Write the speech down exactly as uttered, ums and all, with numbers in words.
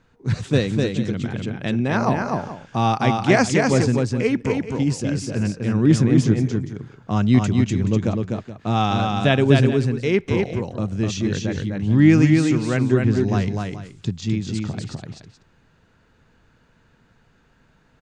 things that you can imagine. And now, uh, I guess I guess it was in April, April he says, in, an, in a recent interview, interview on YouTube, on YouTube you can look, look up, uh, uh, that it was, that in, it was in April, April of this year that he really, really surrendered his life to Jesus Christ.